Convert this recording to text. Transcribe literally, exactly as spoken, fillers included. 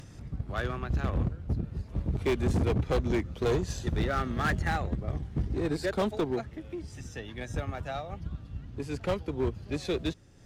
Why you on my towel? Okay, this is a public place. Yeah, but you're on my towel, bro. Yeah, this is comfortable. What piece to say? You gonna sit on my towel? This is comfortable. This should, this